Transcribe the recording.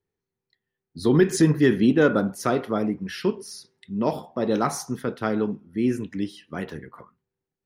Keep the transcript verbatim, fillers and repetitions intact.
Somit sind wir weder beim zeitweiligen Schutz noch bei der Lastenverteilung wesentlich weitergekommen.